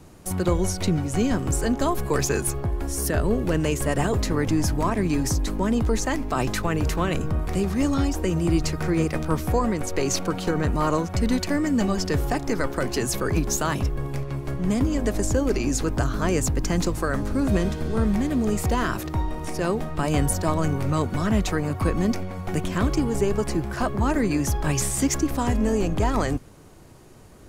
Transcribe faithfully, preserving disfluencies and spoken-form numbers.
hospitals to museums and golf courses. So when they set out to reduce water use twenty percent by twenty twenty, they realized they needed to create a performance-based procurement model to determine the most effective approaches for each site. Many of the facilities with the highest potential for improvement were minimally staffed. So by installing remote monitoring equipment, the county was able to cut water use by sixty-five million gallons